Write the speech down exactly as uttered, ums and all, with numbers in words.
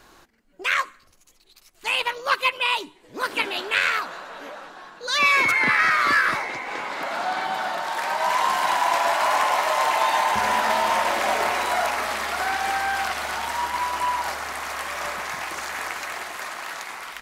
No! Steven, look at me! Look at me now! Look!